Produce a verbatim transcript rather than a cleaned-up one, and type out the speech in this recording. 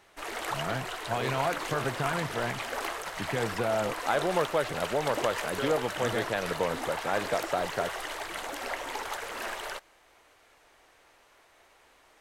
All right. Well, you know what? Perfect timing, Frank. Because uh, I have one more question. I have one more question. I do have a Points of Canada bonus question. I just got sidetracked.